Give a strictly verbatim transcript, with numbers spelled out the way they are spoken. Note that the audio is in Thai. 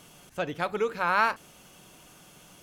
สวัสดีครับคุณลูกค้า